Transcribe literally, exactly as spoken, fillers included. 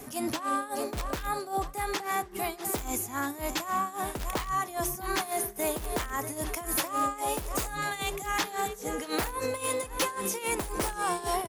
긴 밤 반복된 bedroom 세상을 다 가려서 mistake 아득한 사이 틈에 가려진 그 맘이 느껴지는 걸